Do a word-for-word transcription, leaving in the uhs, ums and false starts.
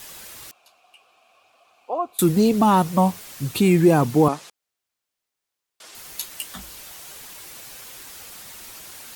otu n'ime anọ nke iri abụọ